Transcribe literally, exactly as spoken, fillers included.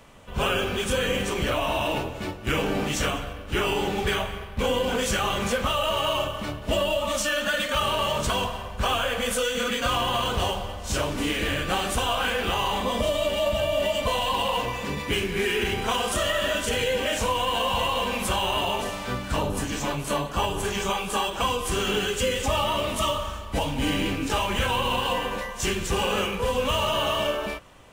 本领最重要，有理想，有目标，努力向前跑，活动时代的高潮，开辟自由的大道，消灭那豺狼虎豹，命运靠自己创造，靠自己创造，靠自己创造，靠自己创造，光明照耀，青春不老。